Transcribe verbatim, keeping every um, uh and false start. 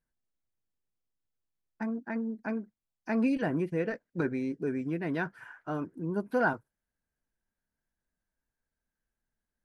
anh anh anh anh nghĩ là như thế đấy, bởi vì bởi vì như này nhá. Ờ, nó tức là